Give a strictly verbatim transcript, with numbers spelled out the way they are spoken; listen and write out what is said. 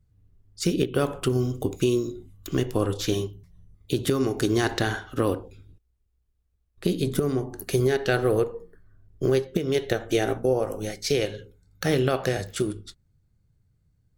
ci i dog tung kupiny me poto ceng i Jomo Kenyatta Road. Ki i Jomo Kenyatta Road, ngwec pi mita pyera aboro wi acel ka ilokke acuc.